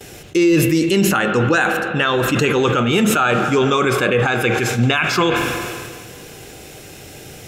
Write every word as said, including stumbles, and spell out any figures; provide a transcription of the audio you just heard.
is the inside, the weft. Now, if you take a look on the inside, you'll notice that it has like this natural